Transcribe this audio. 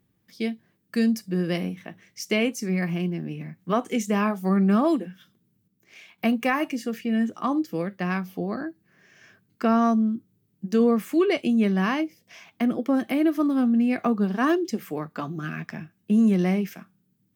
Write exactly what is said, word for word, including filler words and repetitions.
je kunt bewegen. Steeds weer heen en weer. Wat is daarvoor nodig? En kijk eens of je het antwoord daarvoor kan doorvoelen in je lijf en op een, een of andere manier ook ruimte voor kan maken in je leven.